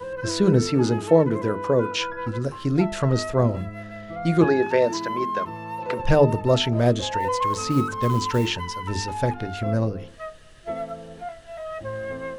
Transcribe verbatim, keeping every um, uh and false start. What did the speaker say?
As soon as he was informed of their approach, he, le- he leaped from his throne, eagerly advanced to meet them, and compelled the blushing magistrates to receive the demonstrations of his affected humility.